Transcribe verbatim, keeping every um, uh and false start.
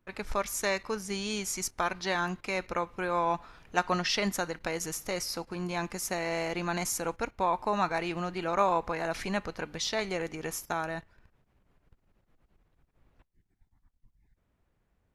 Perché forse così si sparge anche proprio la conoscenza del paese stesso, quindi anche se rimanessero per poco, magari uno di loro poi alla fine potrebbe scegliere di restare.